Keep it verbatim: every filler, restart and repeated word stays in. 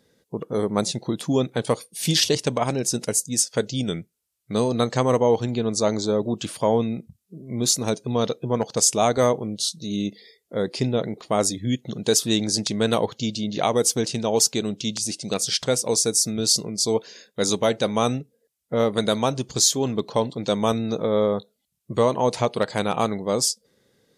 oder äh, manchen Kulturen einfach viel schlechter behandelt sind, als die es verdienen. Ne? Und dann kann man aber auch hingehen und sagen, so ja gut, die Frauen müssen halt immer immer noch das Lager und die äh, Kinder quasi hüten und deswegen sind die Männer auch die, die in die Arbeitswelt hinausgehen und die, die sich dem ganzen Stress aussetzen müssen und so. Weil sobald der Mann, äh, wenn der Mann Depressionen bekommt und der Mann äh, Burnout hat oder keine Ahnung was,